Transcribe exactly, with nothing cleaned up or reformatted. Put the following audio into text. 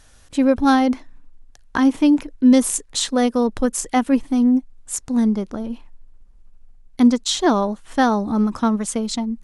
She replied, "I think Miss Schlegel puts everything splendidly." And a chill fell on the conversation.